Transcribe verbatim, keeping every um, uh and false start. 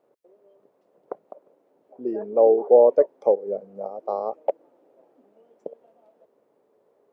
連路過的途人也打